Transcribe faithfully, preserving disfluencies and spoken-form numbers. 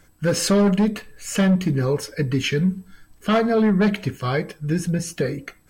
The Sordid Sentinels edition finally rectified this mistake.